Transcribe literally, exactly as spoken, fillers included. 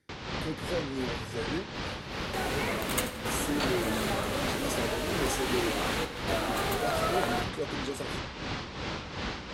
comprendre où vous allez, c'est le... c'est le... c'est le... l'intelligence artificielle.